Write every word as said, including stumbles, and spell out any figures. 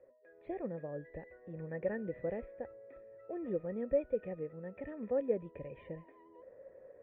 C'era una volta, in una grande foresta, un giovane abete che aveva una gran voglia di crescere.